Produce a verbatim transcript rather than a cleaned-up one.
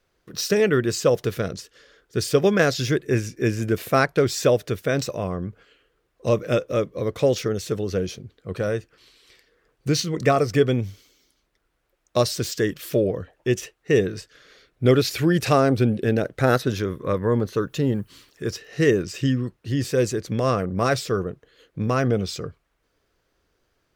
standard is self-defense. The civil magistrate is, is the de facto self-defense arm of a, of a culture and a civilization, okay? This is what God has given us the state for. It's his. Notice three times in, in that passage of, of Romans thirteen, it's his. He, he says, it's mine, my servant, my minister.